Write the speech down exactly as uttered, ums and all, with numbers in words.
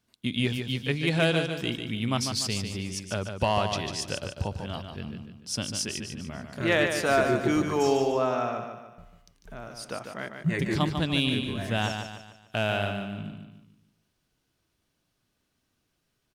You, you, you, you, have you heard of the? You must have seen these uh, barges that are popping up in certain cities in America. Yeah, it's uh, Google uh, uh, stuff, right? Yeah, the Google company that um,